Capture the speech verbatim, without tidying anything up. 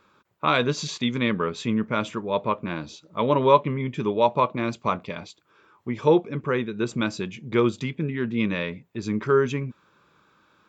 Hi, this is Stephen Ambrose, Senior Pastor at Wapak Naz. I want to welcome you to the Wapak Naz podcast. We hope and pray that this message goes deep into your D N A, is encouraging,